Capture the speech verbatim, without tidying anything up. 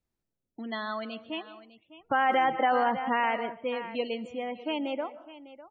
una O N G para trabajar de violencia de género